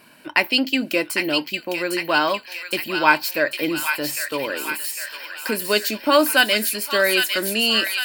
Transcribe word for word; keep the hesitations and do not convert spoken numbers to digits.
I think you get to know people really well if you watch their Insta stories. Because what you post on Insta stories, for me,